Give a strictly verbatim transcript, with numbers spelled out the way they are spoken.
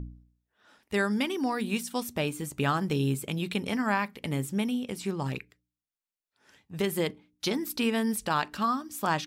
There are many more useful spaces beyond these, and you can interact in as many as you like. Visit jen stevens dot com slash